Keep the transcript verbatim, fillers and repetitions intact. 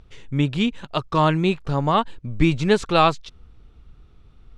मिगी इकानमी थमां business class च